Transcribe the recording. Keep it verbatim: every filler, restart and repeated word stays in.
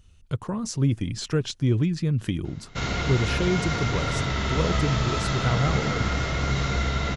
Across Lethe stretched the Elysian fields, where the shades of the blessed dwelt in bliss without alloy.